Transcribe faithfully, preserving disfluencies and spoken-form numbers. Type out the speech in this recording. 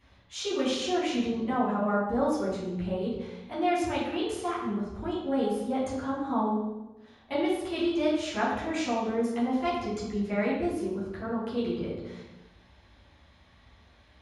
She was sure she didn't know how our bills were to be paid, and there's my green satin with point lace yet to come home." And Miss Katydid shrugged her shoulders and affected to be very busy with Colonel Katydid,